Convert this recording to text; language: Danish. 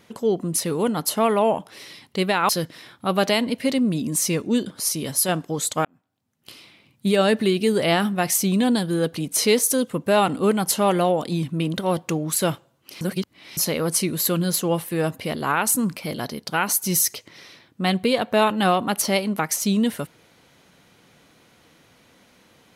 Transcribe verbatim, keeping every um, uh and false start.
Gruppen til under tolv år, det vil afse, og hvordan epidemien ser ud, siger Søren Brostrøm. I øjeblikket er vaccinerne ved at blive testet på børn under tolv år i mindre doser. Konservativ sundhedsordfører Per Larsen kalder det drastisk. Man beder børnene om at tage en vaccine for